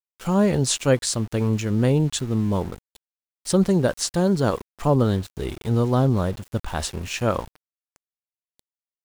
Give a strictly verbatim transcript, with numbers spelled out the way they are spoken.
try and strike something germane to the moment, something that stands out prominently in the limelight of the passing show.